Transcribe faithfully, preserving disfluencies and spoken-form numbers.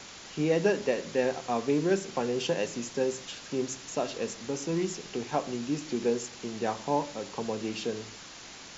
He added that there are various financial assistance schemes such as bursaries to help needy students in their hall accommodation.